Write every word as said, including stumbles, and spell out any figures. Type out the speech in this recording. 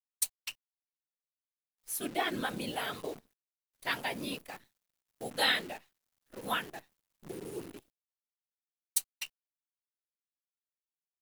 Sudan Mamilambo, Tanganyika, Uganda, Rwanda, Burundi.